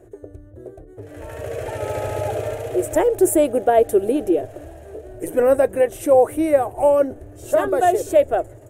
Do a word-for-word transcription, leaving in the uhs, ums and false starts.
It's time to say goodbye to Lydia. It's been another great show here on Shamba, Shamba Shape Up.